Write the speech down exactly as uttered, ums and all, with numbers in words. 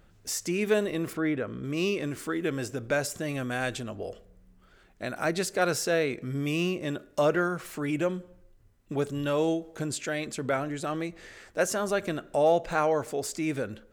Stephen in freedom, me in freedom is the best thing imaginable. And I just got to say, me in utter freedom with no constraints or boundaries on me, that sounds like an all-powerful Stephen